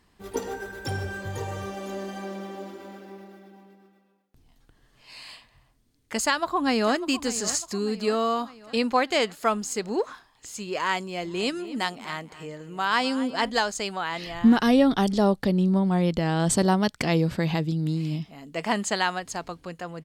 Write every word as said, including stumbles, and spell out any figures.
Kasama ko ngayon dito sa studio, imported from Cebu, si Anya Lim ng Anthill. Maayong adlaw sa imo, Anya. Maayong adlaw kanimo, Maridel. Salamat kayo for having me. Yan, daghan salamat sa pagpunta mo